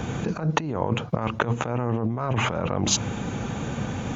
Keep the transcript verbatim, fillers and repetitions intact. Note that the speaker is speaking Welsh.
A diod ar gyfer yr ymarfer amser.